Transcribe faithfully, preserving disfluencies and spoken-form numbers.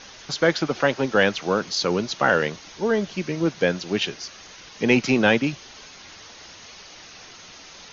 Prospects of the Franklin grants weren't so inspiring or in keeping with Ben's wishes. In eighteen ninety,